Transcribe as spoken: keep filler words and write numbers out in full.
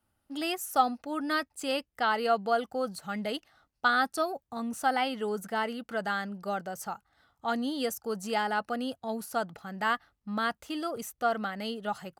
ले सम्पूर्ण चेक कार्यबलको झन्डै पाँचौँ अंशलाई रोजगारी प्रदान गर्दछ अनि यसको ज्याला पनि औसतभन्दा माथिल्लो स्तरमा नै रहेको